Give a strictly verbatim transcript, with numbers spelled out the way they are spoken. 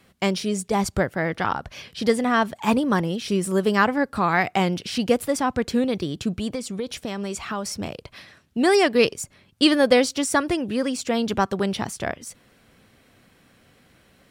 and she's desperate for a job. She doesn't have any money. She's living out of her car, and she gets this opportunity to be this rich family's housemaid. Millie agrees, even though there's just something really strange about the Winchesters.